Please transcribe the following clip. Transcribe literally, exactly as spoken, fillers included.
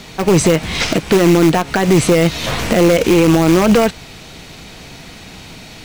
কইছে একটু এমন ধাক্কা দিছে তাহলে এমনও ডর